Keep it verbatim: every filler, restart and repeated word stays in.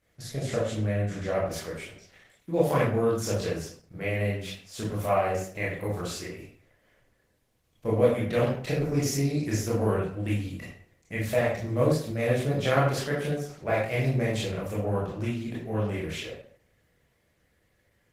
construction manager job descriptions, you will find words such as manage, supervise, and oversee. But what you don't typically see is the word lead. In fact, most management job descriptions lack any mention of the word lead or leadership.